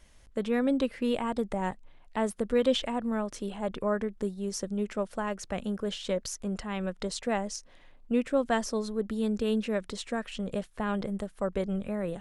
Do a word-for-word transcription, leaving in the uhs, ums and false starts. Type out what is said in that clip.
The German decree added that, as the British Admiralty had ordered the use of neutral flags by English ships in time of distress, neutral vessels would be in danger of destruction if found in the forbidden area.